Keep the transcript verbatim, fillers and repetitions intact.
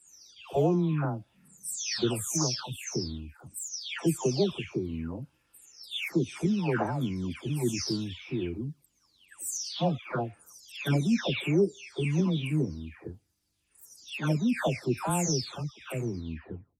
colonna della sua assenza. Questo vuoto segno, che privo d'anni, privo di pensieri, mostra una vita che è meno evidente, una vita che pare trasparente,